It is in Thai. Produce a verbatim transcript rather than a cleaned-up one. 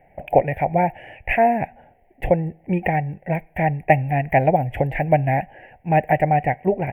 กฎเลยครับว่าถ้าชนมีการรักกันแต่งงานกันระหว่างชนชั้นวรรณะมาอาจจะมาจากลูกหลาน